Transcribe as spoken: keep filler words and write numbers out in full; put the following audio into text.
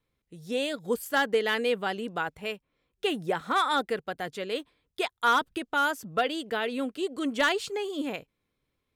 یہ غصہ دلانے والی بات ہے کہ یہاں آ کر پتہ چلے کہ آپ کے پاس بڑی گاڑیوں کی گنجائش نہیں ہے۔